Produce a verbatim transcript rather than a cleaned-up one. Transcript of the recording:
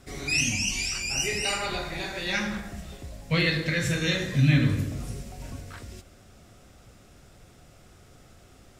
Así estaba la piñata ya, hoy el trece de enero.